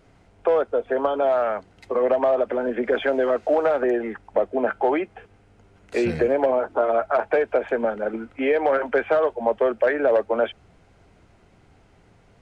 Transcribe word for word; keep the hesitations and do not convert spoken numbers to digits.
toda esta semana programada la planificación de vacunas, de vacunas COVID, sí. y tenemos hasta, hasta esta semana. Y hemos empezado, como todo el país, la vacunación.